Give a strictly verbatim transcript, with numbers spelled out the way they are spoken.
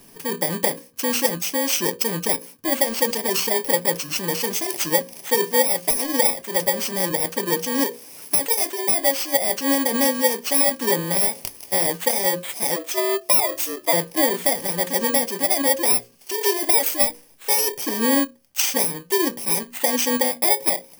吐等等，出现缺血症状，部分甚至会衰退或急性的肾衰竭，所以在大日这个东西呢也要特别注意。那再来听到的是呃今天的内页焦点呢，呃在财经报纸的部分，两个财经报纸头版头条，经济日报说非屏抢地盘，三星跟 Apple